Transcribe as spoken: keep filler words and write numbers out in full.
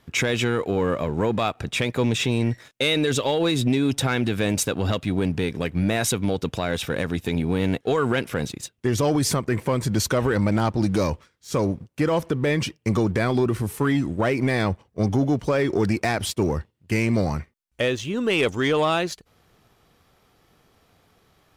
treasure or a robot Pachinko machine. And there's always new timed events that will help you win big, like massive multipliers for everything you win, or rent frenzies. There's always something fun to discover in Monopoly Go. So get off the bench and go download it for free right now on Google Play or the App Store. Game on. As you may have realized,